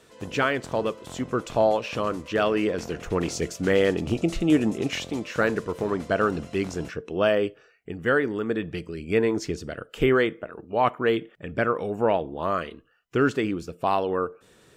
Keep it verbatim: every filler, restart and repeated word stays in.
The Giants called up super tall Sean Jelly as their twenty-sixth man, and he continued an interesting trend of performing better in the bigs in triple A. In very limited big league innings, he has a better K rate, better walk rate, and better overall line. Thursday, he was the follower.